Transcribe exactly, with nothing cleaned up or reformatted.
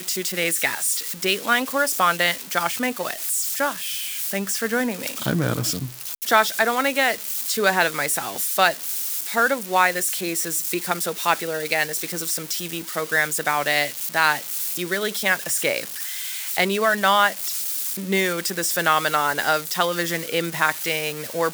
to today's guest, Dateline correspondent Josh Mankiewicz. Josh, thanks for joining me. Hi, Madison. Josh, I don't want to get too ahead of myself, but part of why this case has become so popular again is because of some T V programs about it that you really can't escape. And you are not new to this phenomenon of television impacting or